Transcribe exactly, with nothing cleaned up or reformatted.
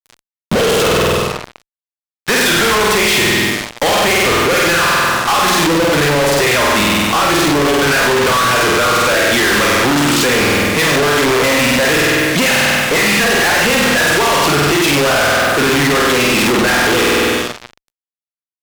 This is good rotation. On paper, right now. Obviously we're hoping they all stay healthy. Obviously we're hoping that Rodon has a bounce back year. Like Bruce was saying, him working with Andy Pettitte. Yeah, Andy Pettitte added him as well to the pitching lab for the New York Yankees with Matt Blake.